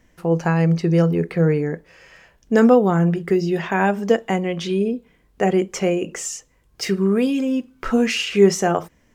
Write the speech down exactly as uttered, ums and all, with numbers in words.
full time to build your career. Number one, because you have the energy that it takes to really push yourself.